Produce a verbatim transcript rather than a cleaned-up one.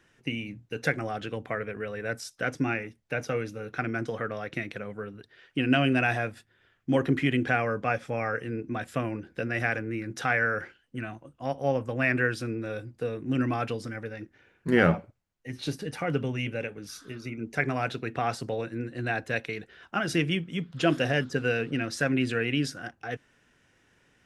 the the technological part of it, really. That's that's my that's always the kind of mental hurdle I can't get over. You know, knowing that I have more computing power by far in my phone than they had in the entire, you know, all, all of the landers and the the lunar modules and everything. Yeah. Uh, it's just it's hard to believe that it was is even technologically possible in in that decade. Honestly, if you you jumped ahead to the, you know, seventies or eighties, I, I